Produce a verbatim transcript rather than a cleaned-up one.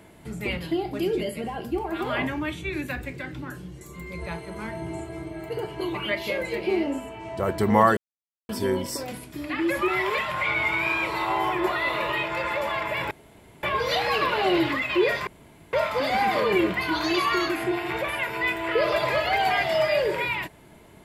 Susanna, we can't do this without your help. Oh, I know my shoes. I picked Doctor Martens. You picked Doctor Martens. The correct answer is Doctor Martens.